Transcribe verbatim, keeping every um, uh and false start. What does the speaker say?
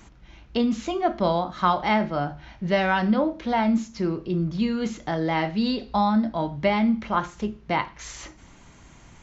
In Singapore, however, there are no plans to induce a levy on or ban plastic bags